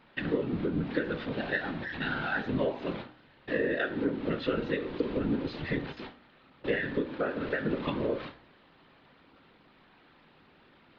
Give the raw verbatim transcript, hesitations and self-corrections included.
من كذا فتره يا عم احنا عايزين نوفر قبل المباراه شهر زي اكتوبر من مستحيل يعني كنت بعد ما تعمل القمر